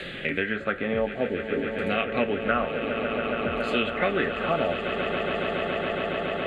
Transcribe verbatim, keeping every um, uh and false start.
Like, they're just like any old public, but not public knowledge. So there's probably a tunnel